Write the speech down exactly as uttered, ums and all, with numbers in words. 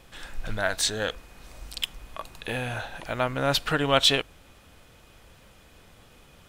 And that's it. Yeah, and I mean, that's pretty much it.